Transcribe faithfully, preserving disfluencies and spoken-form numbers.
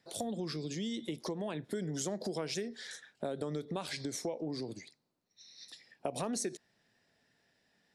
apprendre aujourd'hui et comment elle peut nous encourager dans notre marche de foi aujourd'hui. Abraham, c'est